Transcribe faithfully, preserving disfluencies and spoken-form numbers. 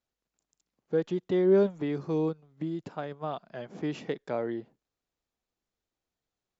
Vegetarian Bee Hoon Bee Tai Mak and Fish Head Curry